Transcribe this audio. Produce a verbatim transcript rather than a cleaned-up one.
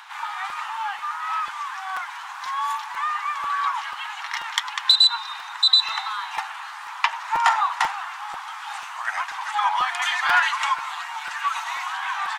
We're gonna have to quit going.